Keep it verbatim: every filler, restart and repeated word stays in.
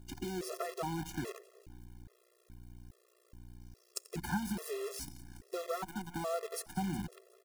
is idolatry. Because of this, the wrath of God is coming.